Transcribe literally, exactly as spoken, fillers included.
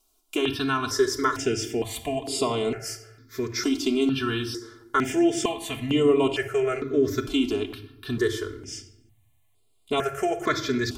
Gait analysis matters for sports science, for treating injuries, and for all sorts of neurological and orthopaedic conditions. Now, the core question this